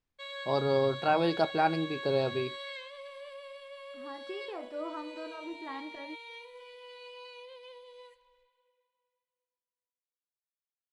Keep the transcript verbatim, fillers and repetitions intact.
और ट्रैवल का प्लानिंग भी करें अभी। हाँ ठीक है, तो हम दोनों अभी प्लान कर